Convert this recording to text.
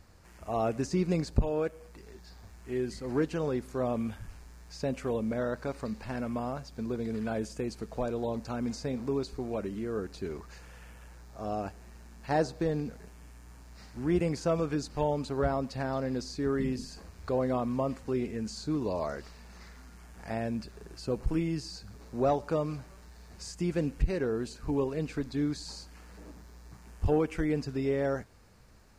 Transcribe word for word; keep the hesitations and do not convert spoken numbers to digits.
Uh, this evening's poet is, is originally from Central America, from Panama. He's been living in the United States for quite a long time, in Saint Louis for, what, a year or two. Uh, has been reading some of his poems around town in a series going on monthly in Soulard. And so please welcome Stephen Pitters, who will introduce Poetry into the Air.